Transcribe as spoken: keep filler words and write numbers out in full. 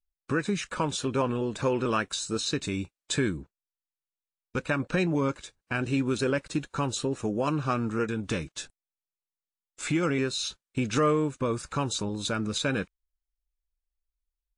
British consul Donald Holder likes the city, too. The campaign worked, and he was elected consul for one hundred eight. Furious, he drove both consuls and the Senate